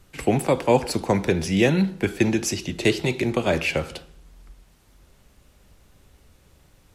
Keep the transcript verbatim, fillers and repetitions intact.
Stromverbrauch zu kompensieren, befindet sich die Technik in Bereitschaft.